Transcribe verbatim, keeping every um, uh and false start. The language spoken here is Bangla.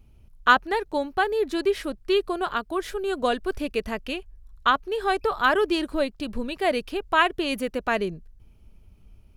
আপনার কোম্পানির যদি সত্যিই কোনও আকর্ষণীয় গল্প থেকে থাকে, আপনি হয়তো আরও দীর্ঘ একটি ভূমিকা রেখে পার পেয়ে যেতে পারেন।